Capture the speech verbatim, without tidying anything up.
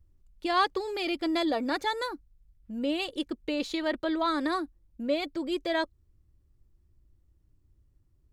क्या तूं मेरे कन्नै लड़ना चाह्न्नां? में इक पेशेवर भलोआन आं! में तुगी तेरा